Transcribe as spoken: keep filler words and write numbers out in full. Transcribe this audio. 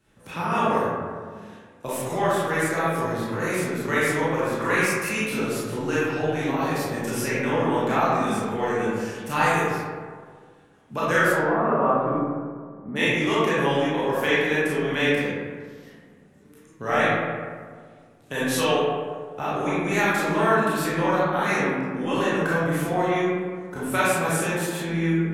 Power. Of course, praise God for His grace. His grace, but His grace teaches us to live holy lives and to say no to ungodliness according to Titus. But there's a lot of us who maybe look at holy, but we're faking it till we make it. Right? And so uh, we, we have to learn to say, Lord, I am willing to come before you, confess my sins to you,